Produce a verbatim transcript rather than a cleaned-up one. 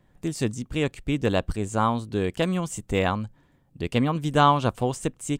Il se dit préoccupé de la présence de camions-citernes, de camions de vidange à fosse septique